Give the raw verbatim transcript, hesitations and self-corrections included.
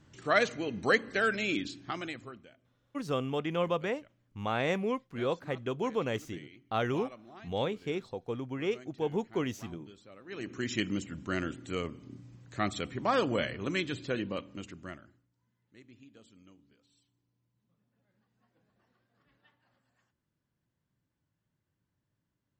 Christ will break their knees. How many have heard that? মোৰ জন্মদিনৰ বাবে মায়ে মোৰ প্ৰিয় খাদ্যবোৰ বনাইছিল আৰু মই সেই সকলোবোৰে উপভোগ কৰিছিলো। I really appreciate Mister Brenner's uh, concept here. By the way, let me just tell you about Mister Brenner. Maybe he doesn't know this.